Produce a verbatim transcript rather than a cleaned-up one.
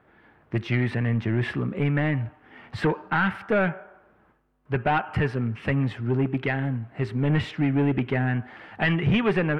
the Jews and in Jerusalem. Amen. So after the baptism, things really began. His ministry really began. And he was in a,